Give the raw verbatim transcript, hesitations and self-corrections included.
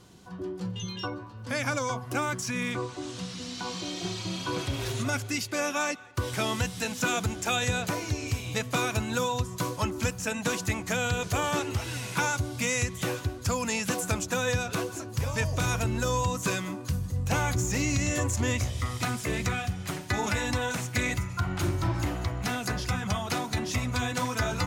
Hey, hallo, Taxi! Mach dich bereit, komm mit ins Abenteuer. Wir fahren los und flitzen durch den Körper. Ab geht's, Toni sitzt am Steuer. Wir fahren los im Taxi ins Mich. Ganz egal, wohin es geht. Nasenschleimhaut, Augen, Schienbein oder Lunge.